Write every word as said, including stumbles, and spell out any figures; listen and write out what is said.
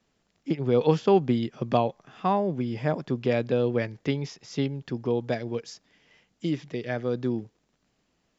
It will also be about how we held together when things seemed to go backwards, if they ever do.